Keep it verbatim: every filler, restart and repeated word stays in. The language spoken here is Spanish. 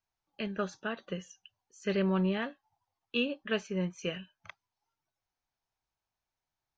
En dos partes: ceremonial y residencial.